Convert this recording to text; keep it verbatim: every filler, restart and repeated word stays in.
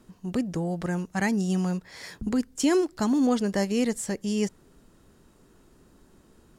быть добрым, ранимым, быть тем, кому можно довериться и